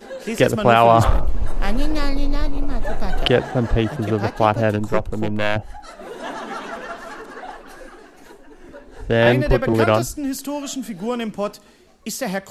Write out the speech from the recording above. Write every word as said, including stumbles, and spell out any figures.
Get the flour. Get some pieces of the flathead and drop them in there. Then put the lid on.